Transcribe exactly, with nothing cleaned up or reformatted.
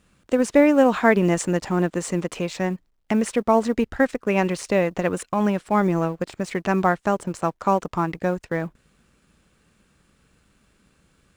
There was very little heartiness in the tone of this invitation, and Mister Balderby perfectly understood that it was only a formula which Mister Dunbar felt himself called upon to go through.